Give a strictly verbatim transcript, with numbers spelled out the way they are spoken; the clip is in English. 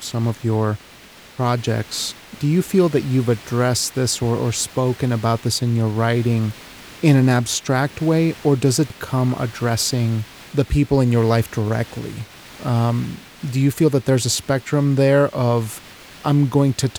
some of your projects. Do you feel that you've addressed this or, or spoken about this in your writing in an abstract way, or does it come addressing the people in your life directly? Um, do you feel that there's a spectrum there of, I'm going to